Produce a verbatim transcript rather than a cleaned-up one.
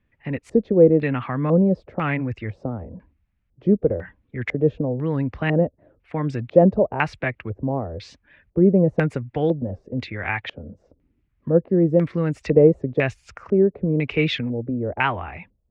and it's situated in a harmonious trine with your sign. Jupiter, your traditional ruling planet, forms a gentle aspect with Mars, breathing a sense of boldness into your actions. Mercury's influence today suggests clear communication will be your ally.